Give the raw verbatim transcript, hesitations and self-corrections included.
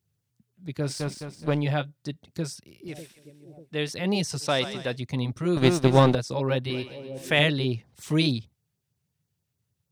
Because, because when you have, because if there's any society that you can improve, it's the one that's already fairly free